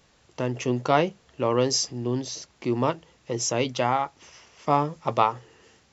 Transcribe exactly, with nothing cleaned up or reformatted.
Tan Choo Kai Laurence Nunns Guillemard and Syed Jaafar Albar